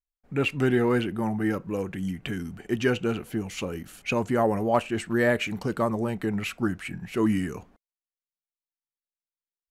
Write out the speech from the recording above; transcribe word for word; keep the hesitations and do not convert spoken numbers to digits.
This video isn't going to be uploaded to YouTube. It just doesn't feel safe. So if y'all want to watch this reaction, click on the link in the description. So yeah.